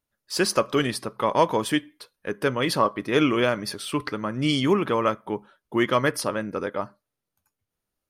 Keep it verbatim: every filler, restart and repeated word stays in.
Sestap tunnistab ka Ago Sütt, et tema isa pidi ellujäämiseks suhtlema nii julgeoleku kui ka metsavendadega.